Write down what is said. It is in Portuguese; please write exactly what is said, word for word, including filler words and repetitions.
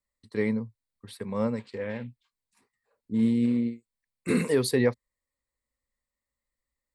de treino por semana, que é, e eu seria